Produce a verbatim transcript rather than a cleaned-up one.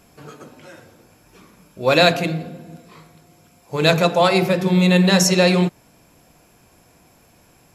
ولكن هناك طائفة من الناس لا يمكن